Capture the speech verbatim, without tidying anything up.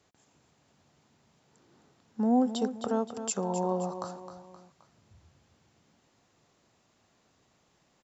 мультик про пчелок